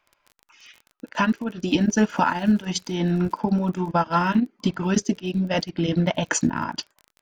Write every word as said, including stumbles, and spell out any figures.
Bekannt wurde die Insel vor allem durch den Komodowaran, die größte gegenwärtig lebende Echsenart.